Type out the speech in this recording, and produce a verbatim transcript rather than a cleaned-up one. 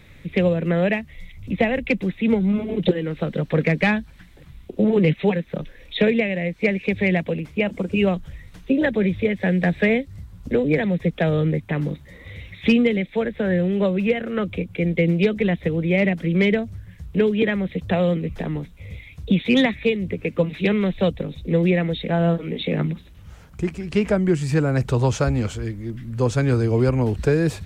vicegobernadora, y saber que pusimos mucho de nosotros, porque acá hubo un esfuerzo. Yo hoy le agradecí al jefe de la policía, porque digo, sin la policía de Santa Fe no hubiéramos estado donde estamos. Sin el esfuerzo de un gobierno que, que entendió que la seguridad era primero, no hubiéramos estado donde estamos. Y sin la gente que confió en nosotros, no hubiéramos llegado a donde llegamos. ¿Qué, qué, qué cambios hicieron estos dos años, eh, dos años de gobierno de ustedes,